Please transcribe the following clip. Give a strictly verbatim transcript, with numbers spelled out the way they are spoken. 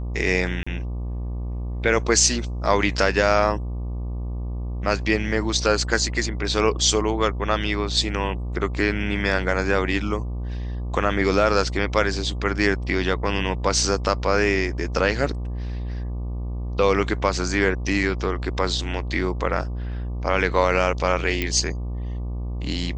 Em, pero pues sí, ahorita ya más bien me gusta, es casi que siempre solo, solo jugar con amigos, sino creo que ni me dan ganas de abrirlo. Con amigos la verdad es que me parece súper divertido ya cuando uno pasa esa etapa de, de tryhard. Todo lo que pasa es divertido, todo lo que pasa es un motivo para, para luego hablar, para reírse. Y